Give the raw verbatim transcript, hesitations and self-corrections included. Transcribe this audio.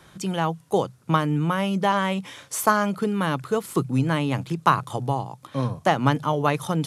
จริงแล้วกฎมันไม่ได้สร้างขึ้นมาเพื่อฝึกวินัยอย่างที่ปากเขาบอกแต่มันเอาไว้คอน